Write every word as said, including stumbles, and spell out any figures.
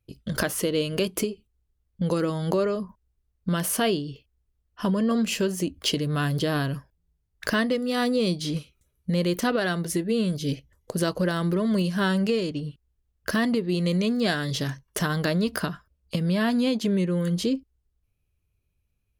nka Serengeti, Ngorongoro, Masai hamwe n'omushozi Kilimanjaro. Kandi emyanya egi nereeta abarambuzi bingi kuza kurambura omu ihanga eri, kandi biine n'enyanja Tanganyika. Emyanya egi mirungi